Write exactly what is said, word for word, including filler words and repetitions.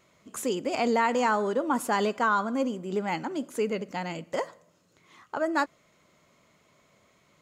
Mix ചെയ്ത് എല്ലാവരുടെയും ആ ഒരു മസാലയൊക്കെ ആവുന്ന രീതിയിൽ വേണം മിക്സ് ചെയ്തെടുക്കാനായിട്ട്. അപ്പം